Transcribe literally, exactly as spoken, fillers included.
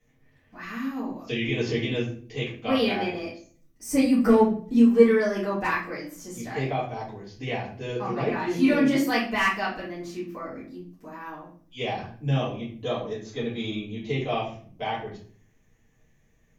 Wow. So you're gonna so you're gonna take off Wait a minute. backwards. So you go, you literally go backwards to You start. take off backwards. Yeah, the Oh the my right gosh. You don't just vehicle. like back up and then shoot forward. You wow. Yeah, no, you don't. It's gonna be you take off backwards.